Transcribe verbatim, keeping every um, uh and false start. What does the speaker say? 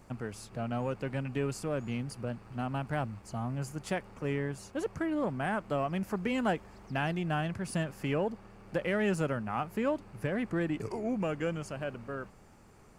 Don't know what they're gonna do with soybeans, but not my problem. As long as the check clears. There's a pretty little map though. I mean, for being like ninety-nine percent field, the areas that are not field, very pretty. Oh my goodness, I had to burp.